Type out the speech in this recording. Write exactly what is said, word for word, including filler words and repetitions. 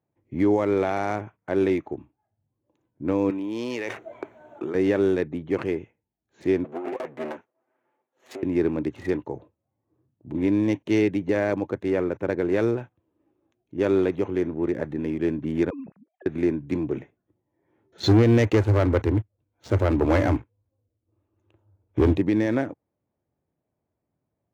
yuwalla alaykum noonu rek la yàlla di joxe seen buubu àddina seen yërmande ci seen kaw bu ngeen nekkee di jaamukati yàlla taragal yàlla yàlla jox leen buuri àddina yu leen di yërëm te di leen dimbale su ngeen nekkee safaan ba tamit safaan ba mooy am yonent bi nee na